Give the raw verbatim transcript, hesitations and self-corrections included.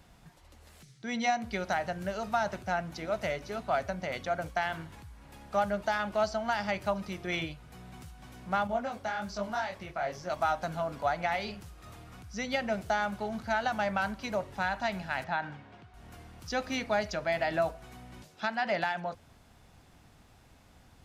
Tuy nhiên, kiều thải thần nữ và thực thần chỉ có thể chữa khỏi thân thể cho Đường Tam. Còn Đường Tam có sống lại hay không thì tùy. Mà muốn Đường Tam sống lại thì phải dựa vào thần hồn của anh ấy. Dĩ nhiên Đường Tam cũng khá là may mắn khi đột phá thành hải thần. Trước khi quay trở về đại lục, hắn đã để lại một